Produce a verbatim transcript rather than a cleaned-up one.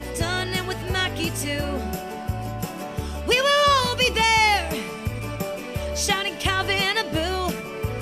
Done it with Mackie too. We will all be there, shouting Calvin and Boo.